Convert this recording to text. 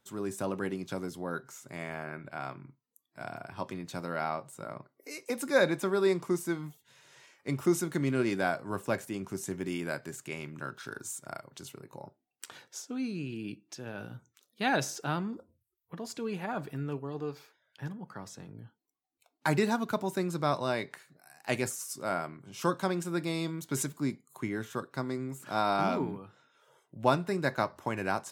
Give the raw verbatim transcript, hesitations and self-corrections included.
really celebrating each other's works and um, uh, helping each other out. So it's good. It's a really inclusive, inclusive community that reflects the inclusivity that this game nurtures, uh, which is really cool. Sweet. Uh, yes. Um. What else do we have in the world of Animal Crossing? I did have a couple things about, like, I guess, um, shortcomings of the game, specifically queer shortcomings. Um, Ooh. One thing that got pointed out